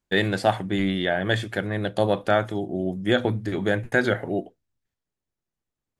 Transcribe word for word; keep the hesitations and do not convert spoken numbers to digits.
لان صاحبي يعني ماشي بكارنيه النقابه بتاعته وبياخد وبينتزع حقوقه.